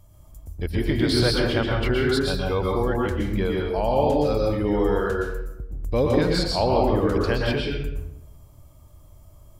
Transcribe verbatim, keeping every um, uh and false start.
If you can just set your temperatures and go for it, if you give all of your focus, all of your attention